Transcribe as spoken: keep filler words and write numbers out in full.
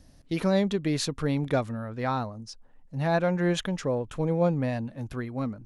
He claimed to be supreme governor of the islands and had under his control twenty-one men and three women.